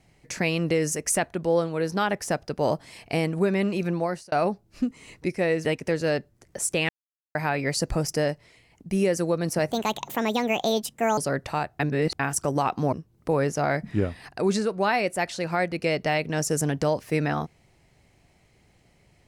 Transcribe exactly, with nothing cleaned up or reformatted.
trained is acceptable and what is not acceptable. And women even more so, because like there's a standard for how you're supposed to be as a woman. So I think like from a younger age, girls are taught to ask a lot more than boys are, yeah. which is why it's actually hard to get diagnosed as an adult female.